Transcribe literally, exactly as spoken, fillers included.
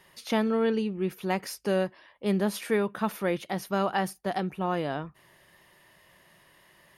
This generally reflects the industrial coverage as well as the employer.